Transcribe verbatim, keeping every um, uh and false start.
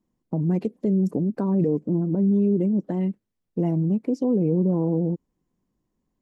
phòng marketing cũng coi được ờ, bao nhiêu để người ta làm mấy cái số liệu đồ